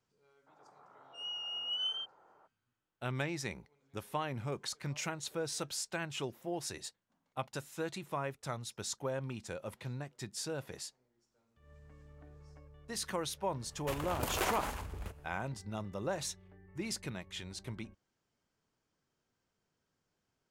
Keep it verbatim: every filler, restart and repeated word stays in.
Amazing! The fine hooks can transfer substantial forces, up to thirty-five tons per square meter of connected surface. This corresponds to a large truck, and nonetheless, these connections can be